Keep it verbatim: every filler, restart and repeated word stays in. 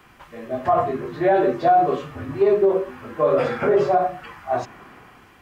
en la parte industrial, echando, suspendiendo en todas las empresas.